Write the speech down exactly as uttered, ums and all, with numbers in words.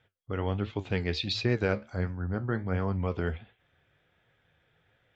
What a wonderful thing. As you say that, I'm remembering my own mother.